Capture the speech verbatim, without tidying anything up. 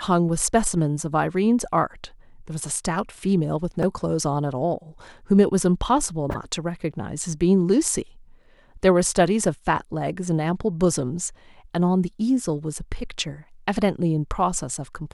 hung with specimens of Irene's art, there was a stout female with no clothes on at all, whom it was impossible not to recognize as being Lucy. There were studies of fat legs and ample bosoms, and on the easel was a picture, evidently in process of completion.